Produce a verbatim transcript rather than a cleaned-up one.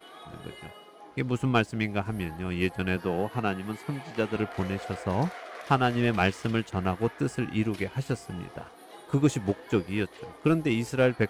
거죠. 이게 무슨 말씀인가 하면요. 예전에도 하나님은 선지자들을 보내셔서 하나님의 말씀을 전하고 뜻을 이루게 하셨습니다. 그것이 목적이었죠. 그런데 이스라엘 백